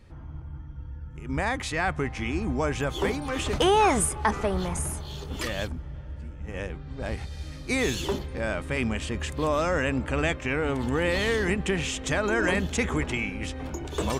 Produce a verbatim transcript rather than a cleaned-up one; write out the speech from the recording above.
Max Apogee was a famous... Is a famous... Uh, uh, is a famous explorer and collector of rare interstellar antiquities. Most